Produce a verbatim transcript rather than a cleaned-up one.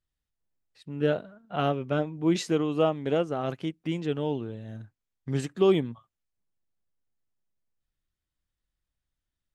Şimdi abi ben bu işlere uzağım biraz. Arcade deyince ne oluyor yani? Müzikli oyun mu?